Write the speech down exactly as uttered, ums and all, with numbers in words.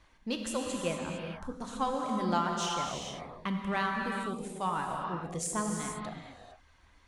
Mix all together, put the whole in the large shell, and brown before the fire or with the salamander.